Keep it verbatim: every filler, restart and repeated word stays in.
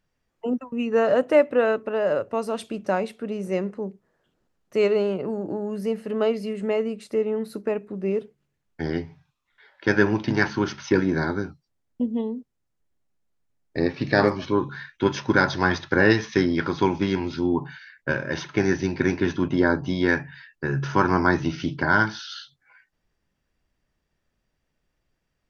Sem dúvida, até para, para, para os hospitais, por exemplo, terem o- os enfermeiros e os médicos terem um superpoder. É. Cada um tinha a sua especialidade. Uhum. É, ficávamos to- todos curados mais depressa e resolvíamos o- eh, as pequenas encrencas do dia a dia, eh, de forma mais eficaz.